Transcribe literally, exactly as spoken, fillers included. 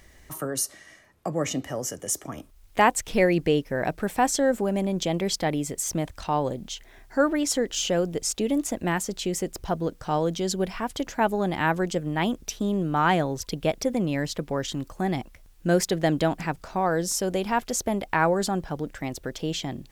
offers abortion pills at this point. That's Carrie Baker, a professor of women and gender studies at Smith College. Her research showed that students at Massachusetts public colleges would have to travel an average of nineteen miles to get to the nearest abortion clinic. Most of them don't have cars, so they'd have to spend hours on public transportation.